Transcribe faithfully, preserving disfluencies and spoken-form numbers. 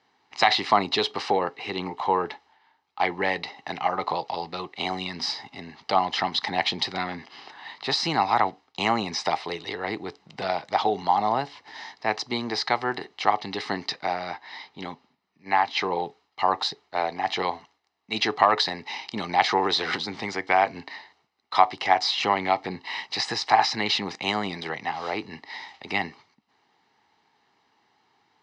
It's actually funny, just before hitting record, I read an article all about aliens and Donald Trump's connection to them, and just seen a lot of alien stuff lately, right? With the the whole monolith that's being discovered, dropped in different, uh, you know, natural parks, uh, natural nature parks, and you know, natural reserves and things like that, and copycats showing up, and just this fascination with aliens right now, right? And again,